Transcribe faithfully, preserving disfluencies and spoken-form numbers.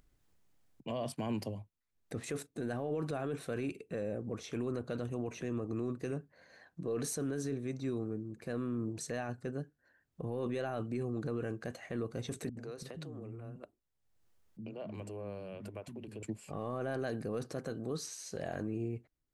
اه، اسمع عنه طبعا. طب شفت ده هو برضه عامل فريق آه، برشلونة كده، هو برشلونة مجنون كده. بقى لسه منزل فيديو من كام ساعة كده وهو بيلعب بيهم وجاب رانكات حلوة كده. شفت الجواز بتاعتهم ولا لا؟ لا، ما تبقى تبعتهولي كده اشوف. اه لا لا، الجواز بتاعتك بص يعني